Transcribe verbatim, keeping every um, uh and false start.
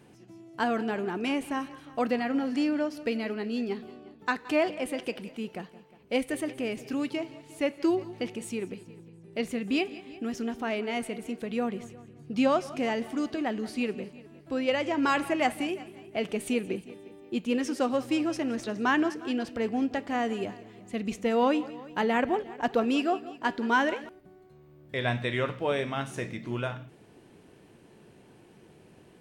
Adornar una mesa, ordenar unos libros, peinar una niña. Aquel es el que critica. Este es el que destruye. Sé tú el que sirve. El servir no es una faena de seres inferiores. Dios que da el fruto y la luz sirve. Pudiera llamársele así el que sirve. Y tiene sus ojos fijos en nuestras manos y nos pregunta cada día: ¿serviste hoy al árbol, a tu amigo, a tu madre? El anterior poema se titula